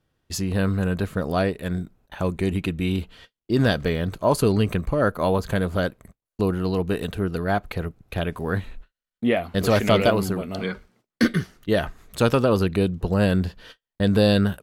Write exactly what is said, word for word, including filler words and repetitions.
you see him in a different light and how good he could be in that band. Also, Linkin Park always kind of had floated a little bit into the rap cat- category. Yeah. And so I thought that was a, yeah. yeah. So I thought that was a good blend. And then